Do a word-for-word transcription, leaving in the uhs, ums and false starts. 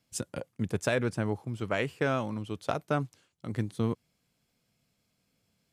mit der Zeit wird es einfach umso weicher und umso zarter. Dann kannst du